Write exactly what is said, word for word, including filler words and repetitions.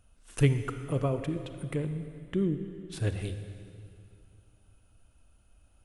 "Think about it again, do," said he.